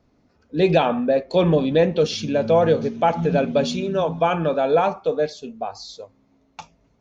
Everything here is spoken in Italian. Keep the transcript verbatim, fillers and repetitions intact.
Le gambe, col movimento oscillatorio che parte dal bacino, vanno dall'alto verso il basso.